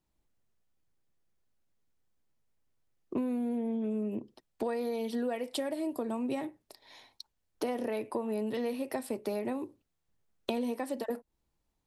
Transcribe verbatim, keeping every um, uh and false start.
Mm, pues lugares chéveres en Colombia. Te recomiendo el eje cafetero. El eje cafetero